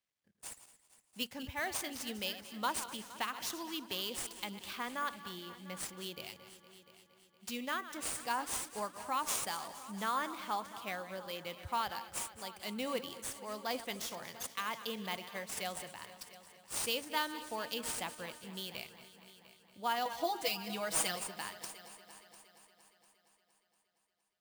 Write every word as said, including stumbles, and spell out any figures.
The comparisons you make must be factually based and cannot be misleading. Do not discuss or cross-sell non-healthcare related products like annuities or life insurance at a Medicare sales event. Save them for a separate meeting while holding your sales event.